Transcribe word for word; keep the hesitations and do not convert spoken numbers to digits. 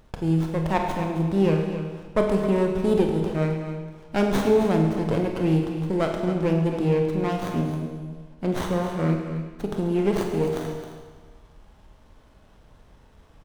Please protect him, the deer. But the hero pleaded with her, and she relented and agreed to let him bring the deer to Nisus, and show her to King Eurystheus.